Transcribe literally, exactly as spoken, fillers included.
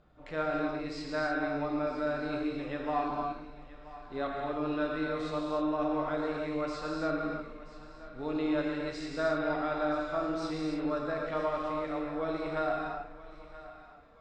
أركان الإسلام ومبانيه العظام. يقول النبي صلى الله عليه وسلم: بني الإسلام على خمس، وذكر في أولها